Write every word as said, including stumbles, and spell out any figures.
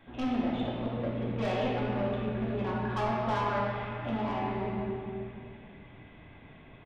in vegetables. But today I'm going to be putting it on cauliflower and